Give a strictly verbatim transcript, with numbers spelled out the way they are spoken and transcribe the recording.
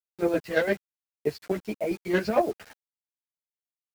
military is twenty-eight years old.